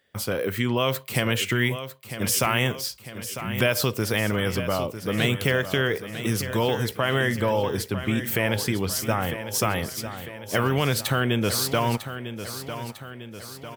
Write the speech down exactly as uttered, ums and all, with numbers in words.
If you love chemistry, so you love chemistry and science, and science, that's what this anime is about. The main character, his goal, his primary goal is to beat fantasy with science. Everyone is turned into stone.